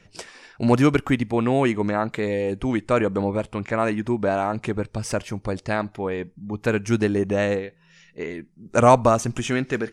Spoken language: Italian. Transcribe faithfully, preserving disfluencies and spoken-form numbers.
Un motivo per cui tipo noi, come anche tu Vittorio, abbiamo aperto un canale YouTube era anche per passarci un po' il tempo e buttare giù delle idee e roba semplicemente perché